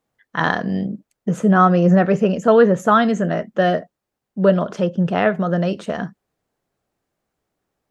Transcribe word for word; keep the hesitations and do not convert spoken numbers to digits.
um, the tsunamis and everything, it's always a sign, isn't it, that we're not taking care of Mother Nature.